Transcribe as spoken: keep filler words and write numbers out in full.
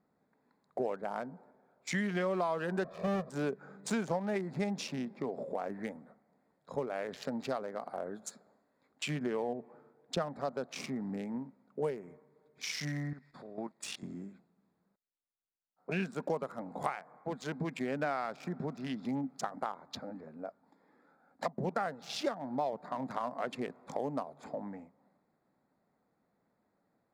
果然，居留老人的妻子自从那一天起就怀孕了，后来生下了一个儿子。居留将他的取名为须菩提。日子过得很快，不知不觉呢，须菩提已经长大成人了。他不但相貌堂堂，而且头脑聪明。